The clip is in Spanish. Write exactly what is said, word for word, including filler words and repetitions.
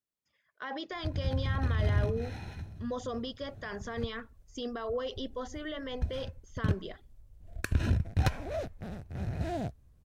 Habita en Kenia, Malaui, Mozambique, Tanzania, Zimbabue y posiblemente Zambia.